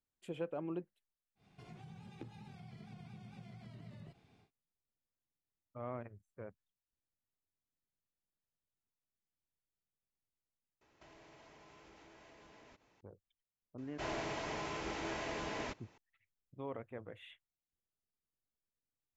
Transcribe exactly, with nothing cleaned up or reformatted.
شاشات اموليد. اه يا ساتر. خلينا. دورك يا باشا.